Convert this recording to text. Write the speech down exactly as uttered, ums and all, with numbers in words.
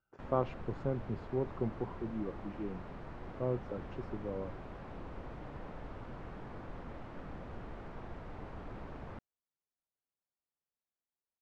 Twarz posępnie słodką pochylała ku ziemi, w palcach przesuwała